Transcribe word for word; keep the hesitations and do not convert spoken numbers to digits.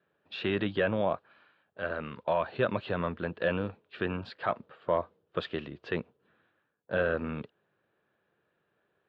sjette januar, øhm, og her markerer man blandt andet kvindens kamp for forskellige ting. Øhm,